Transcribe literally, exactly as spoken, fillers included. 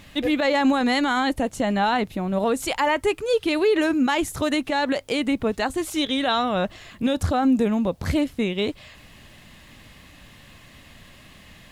Et puis, bah, il y a moi-même, hein, Tatiana. Et puis, on aura aussi à la technique. Et oui, le maestro des câbles et des potards. C'est Cyril, hein, euh, notre homme de l'ombre préféré.